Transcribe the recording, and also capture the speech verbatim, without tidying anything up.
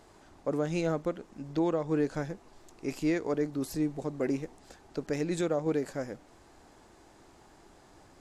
और वहीं यहाँ पर दो राहु रेखा है, एक ये और एक दूसरी बहुत बड़ी है। तो पहली जो राहु रेखा है